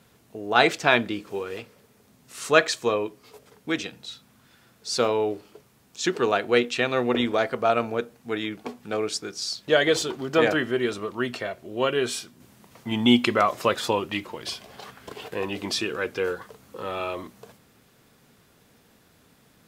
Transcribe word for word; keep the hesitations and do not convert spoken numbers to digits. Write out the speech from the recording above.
lifetime decoy, flex float widgeons. So super lightweight. Chandler, what do you like about them? What what do you notice that's... Yeah, I guess we've done yeah. three videos, but recap. What is unique about flex float decoys? And you can see it right there. Um,